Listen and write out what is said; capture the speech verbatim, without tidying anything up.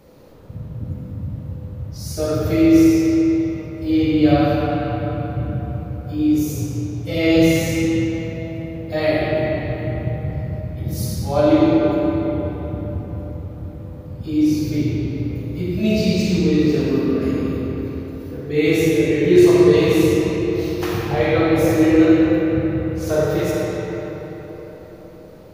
surface area is S and its volume is V. इतनी चीज की मुझे जरूरत पड़ेगी. Base, radius of base, height of cylinder, surface